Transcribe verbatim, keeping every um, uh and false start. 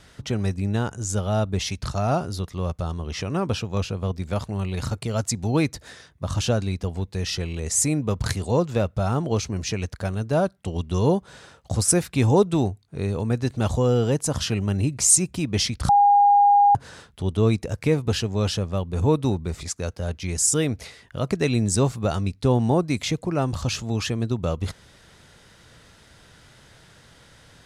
של מדינה זרה בשטחה. זאת לא הפעם הראשונה. בשבוע שעבר דיווחנו על חקירה ציבורית בחשד להתערבות של סין בבחירות, והפעם ראש ממשלת קנדה, טרודו, חושף כי הודו עומדת מאחורי רצח של מנהיג סיקי בשטחה. טרודו התעכב בשבוע שעבר בהודו, בפסגת ה-ג'י עשרים, רק כדי לנזוף בעמיתו מודי, כשכולם חשבו שמדובר בכלל.